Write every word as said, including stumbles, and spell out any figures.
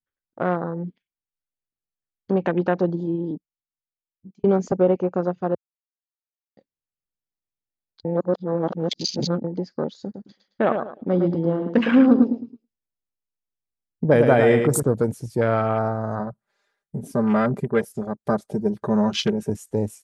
Uhm mi è capitato di di non sapere che cosa fare il discorso, però meglio di niente. Beh dai, questo penso sia insomma anche questo fa parte del conoscere se stessi.